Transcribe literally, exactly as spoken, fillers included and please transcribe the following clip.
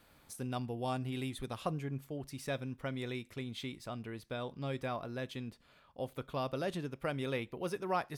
It's the number one. He leaves with one hundred forty-seven Premier League clean sheets under his belt. No doubt a legend of the club, a legend of the Premier League. But was it the right